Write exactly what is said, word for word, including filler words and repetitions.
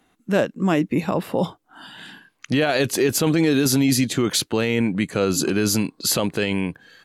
that might be helpful. Yeah, it's it's something that isn't easy to explain because it isn't something